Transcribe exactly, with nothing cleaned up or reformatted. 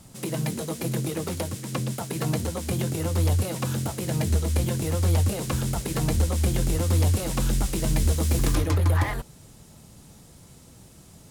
Pídame todo que yo quiero bella. Papi, dame todo que yo quiero bellaqueo. Papi, dame todo que yo quiero bellaqueo. Papi, dame todo que yo quiero bellaqueo. Papi, dame todo que yo quiero bellaqueo.